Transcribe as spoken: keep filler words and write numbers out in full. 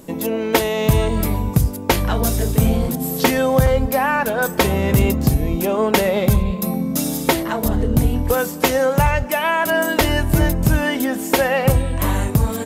I want the Benz. You ain't got a penny to your name. I want the mix. But still I gotta listen to you say